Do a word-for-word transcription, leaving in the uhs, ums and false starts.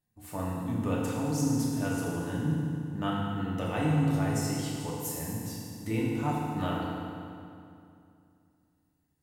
Von über tausend Personen nannten dreiunddreißig Prozent den Partner.